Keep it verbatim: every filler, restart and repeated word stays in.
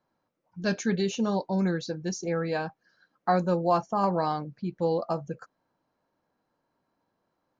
The traditional owners of this area are the Wathaurong people of the Kulin.